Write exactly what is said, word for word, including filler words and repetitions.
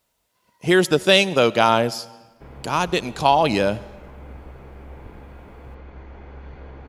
Here's the thing, though, guys. God didn't call you